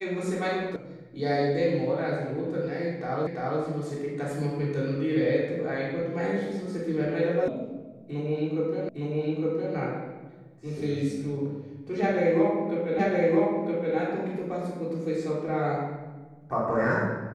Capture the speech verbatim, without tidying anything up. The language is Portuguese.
você vai lutando. E aí demora as lutas, né, e tal, e tal, e você tem que estar se movimentando direto. Aí quanto mais difícil você tiver, melhor vai no, no campeonato, no, no campeonato. Não sei se tu, tu já ganhou algum campeonato, já ganhou algum campeonato ou que tu participou, tu foi só pra... Pra apanhar?